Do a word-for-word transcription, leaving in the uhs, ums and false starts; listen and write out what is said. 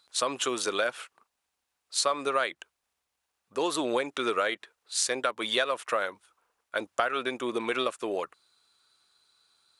Some chose the left, some the right. Those who went to the right sent up a yell of triumph and paddled into the middle of the ward.